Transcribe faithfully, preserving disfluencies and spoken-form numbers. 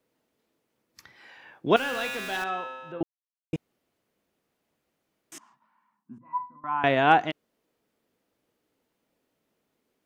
What I like about the way Zechariah and